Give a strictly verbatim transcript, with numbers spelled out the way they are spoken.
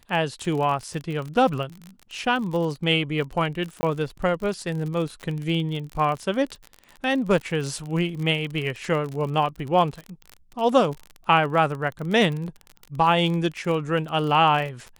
As to our city of Dublin, shambles may be appointed for this purpose in the most convenient parts of it, and butchers, we may be assured, will not be wanting. Although, I rather recommend buying the children alive,